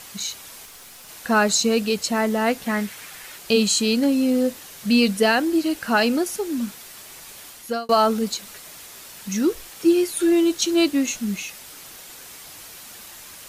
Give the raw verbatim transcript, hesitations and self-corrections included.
çıkmış. Karşıya geçerlerken eşeğin ayağı birdenbire kaymasın mı? Zavallıcık cup diye suyun içine düşmüş.